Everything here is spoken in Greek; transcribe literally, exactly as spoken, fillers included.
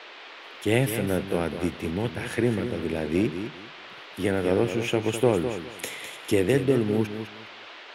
και έφερνα το αντίτιμο, τα χρήματα δηλαδή, για να τα δώσω στους Αποστόλους, και δεν τολμούσα